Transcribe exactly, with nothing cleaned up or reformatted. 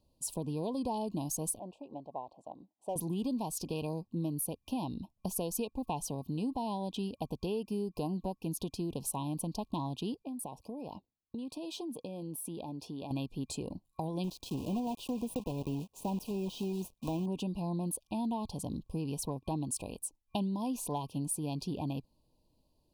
for the early diagnosis and treatment of autism, says lead investigator Min-Sik Kim, associate professor of new biology at the Daegu Gungbuk Institute of Science and Technology in South Korea. Mutations in C N T N A P two are linked to intellectual disability, sensory issues, language impairments, and autism, previous work demonstrates, and mice lacking C N T N A P